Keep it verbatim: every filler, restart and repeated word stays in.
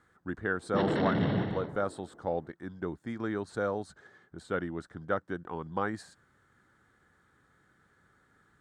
repair cells lining your blood vessels called the endothelial cells. The study was conducted on mice.